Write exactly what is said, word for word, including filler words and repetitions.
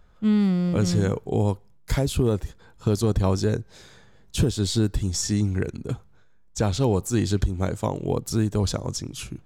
嗯，而且我开出的合作条件确实是挺吸引人的。假设我自己是品牌方，我自己都想要进去。